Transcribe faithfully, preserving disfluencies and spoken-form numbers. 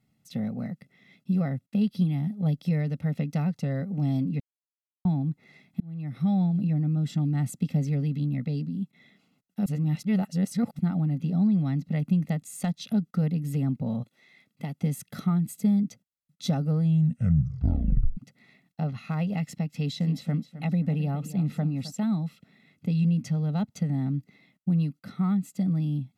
at work. You are faking it like you're the perfect doctor when you're home. And when you're home, you're an emotional mess because you're leaving your baby. That's not one of the only ones, but I think that's such a good example that this constant juggling of high expectations from everybody else and from yourself, that you need to live up to them. When you constantly